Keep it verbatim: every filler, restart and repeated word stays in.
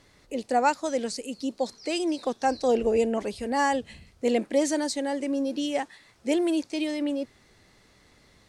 El trabajo de los equipos técnicos, tanto del gobierno regional, de la Empresa Nacional de Minería, del Ministerio de Minería,